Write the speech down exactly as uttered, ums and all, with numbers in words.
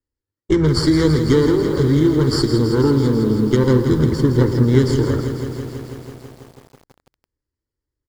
imensiyen ggaru d yiwen seg neẓruyen yemgarawten deg tudert n Yasuɛ.